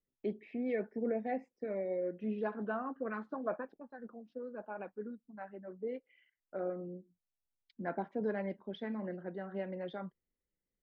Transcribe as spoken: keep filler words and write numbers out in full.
Et puis, euh, pour le reste euh, du jardin, pour l'instant, on va pas trop faire grand-chose à part la pelouse qu'on a rénovée. Euh, mais à partir de l'année prochaine, on aimerait bien réaménager un